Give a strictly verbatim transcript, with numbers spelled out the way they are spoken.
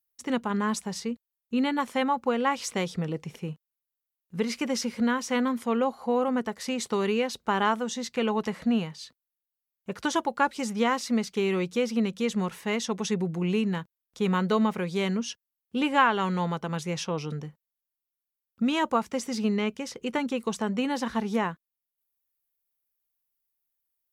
στην Επανάσταση είναι ένα θέμα που ελάχιστα έχει μελετηθεί. Βρίσκεται συχνά σε έναν θολό χώρο μεταξύ ιστορίας, παράδοσης και λογοτεχνίας. Εκτός από κάποιες διάσημες και ηρωικές γυναικείες μορφές όπως η Μπουμπουλίνα και η Μαντώ Μαυρογένους, λίγα άλλα ονόματα μας διασώζονται. Μία από αυτές τις γυναίκες ήταν και η Κωνσταντίνα Ζαχαριά.